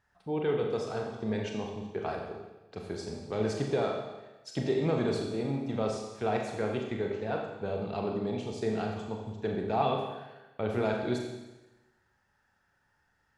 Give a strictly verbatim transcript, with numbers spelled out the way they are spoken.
wurde oder dass einfach die Menschen noch nicht bereit dafür sind. Weil es gibt ja, es gibt ja immer wieder so Themen, die was vielleicht sogar richtig erklärt werden, aber die Menschen sehen einfach noch nicht den Bedarf, weil vielleicht Österreich